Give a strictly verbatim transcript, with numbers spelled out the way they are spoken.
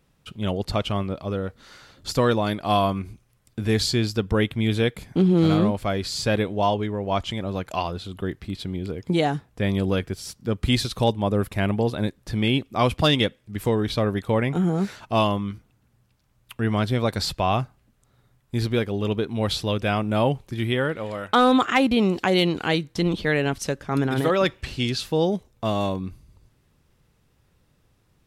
you know, we'll touch on the other storyline. Um, this is the break music. Mm-hmm. And I don't know if I said it while we were watching it. I was like, oh, this is a great piece of music. Yeah. Daniel Licht. It's, the piece is called Mother of Cannibals. And it, to me, I was playing it before we started recording. Uh-huh. Um, reminds me of like a spa. Needs to be like a little bit more slowed down. No? Did you hear it? Or Um, I didn't, I didn't, I didn't hear it enough to comment on it. It's very like peaceful. Um,